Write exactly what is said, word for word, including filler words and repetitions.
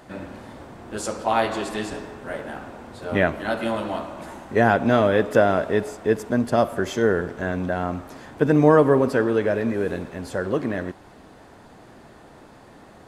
The supply just isn't right now. So yeah. You're not the only one. Yeah, no, it, uh, it's, it's been tough for sure. And, um, but then moreover, once I really got into it and, and started looking at everything,